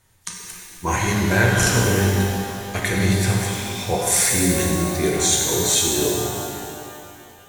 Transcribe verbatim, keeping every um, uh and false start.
Mae hi'n ferch hyfryd ac yn eithaf hoffi mynd i'r ysgol Sul.